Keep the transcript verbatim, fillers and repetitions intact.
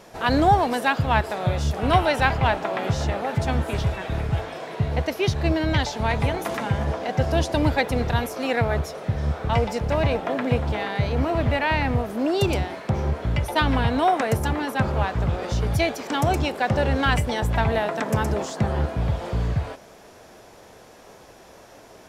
А новым и захватывающим. Новое и захватывающее. Вот в чем фишка. Это фишка именно нашего агентства. Это то, что мы хотим транслировать аудитории, публике. И мы выбираем в мире самое новое и самое захватывающее. Те технологии, которые нас не оставляют равнодушными.